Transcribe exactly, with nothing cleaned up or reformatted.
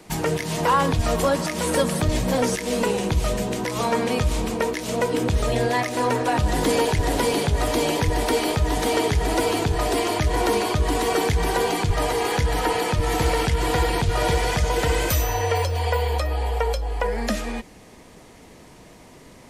I know what you're supposed to be on me. You feel like nobody.